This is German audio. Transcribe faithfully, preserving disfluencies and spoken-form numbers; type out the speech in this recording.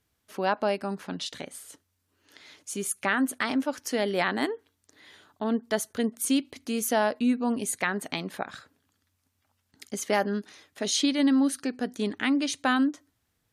Vorbeugung von Stress. Sie ist ganz einfach zu erlernen und das Prinzip dieser Übung ist ganz einfach. Es werden verschiedene Muskelpartien angespannt